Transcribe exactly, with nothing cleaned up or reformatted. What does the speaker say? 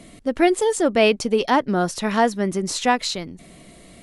The princess obeyed to the utmost her husband's instructions.